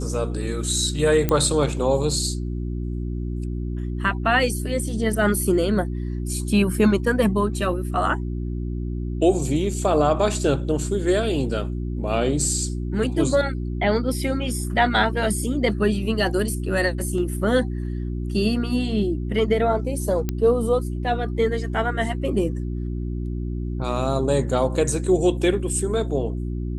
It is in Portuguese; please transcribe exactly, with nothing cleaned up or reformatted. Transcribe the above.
Graças a Deus. E aí, quais são as novas? Rapaz, fui esses dias lá no cinema, assisti o filme Thunderbolt, já ouviu falar? Ouvi falar bastante, não fui ver ainda, mas Muito bom. inclusive, É um dos filmes da Marvel, assim, depois de Vingadores, que eu era, assim, fã, que me prenderam a atenção. Porque os outros que tava tendo, eu já tava me arrependendo. ah, legal. Quer dizer que o roteiro do filme é bom.